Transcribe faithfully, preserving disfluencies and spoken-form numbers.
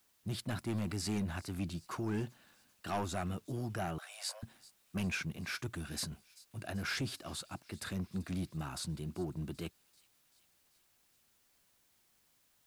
Nicht nachdem er gesehen hatte, wie die Kul, grausame Urgal-Riesen, Menschen in Stücke rissen und eine Schicht aus abgetrennten Gliedmaßen den Boden bedeckten.